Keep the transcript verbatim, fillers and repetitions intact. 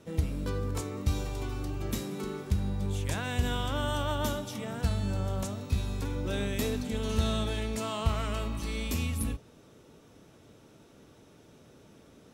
China, China, let your love